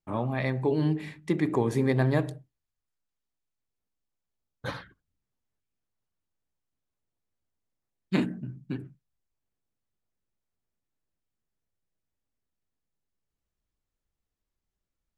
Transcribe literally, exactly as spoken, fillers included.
Không, hai em cũng typical sinh viên năm nhất.